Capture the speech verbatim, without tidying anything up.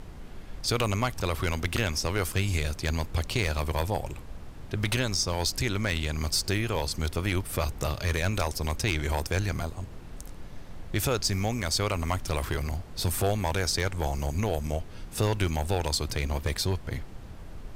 Sådana maktrelationer begränsar vår frihet genom att parkera våra val. Det begränsar oss till och med genom att styra oss mot vad vi uppfattar är det enda alternativ vi har att välja mellan. Vi föds i många sådana maktrelationer som formar de sedvanor, normer, fördomar, vardagsrutiner och växer upp i.